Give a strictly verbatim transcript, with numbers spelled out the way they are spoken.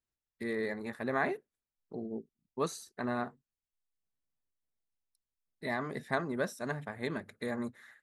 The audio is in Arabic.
إيه يعني ايه، خليه معايا. وبص انا، يا عم افهمني بس، انا هفهمك يعني.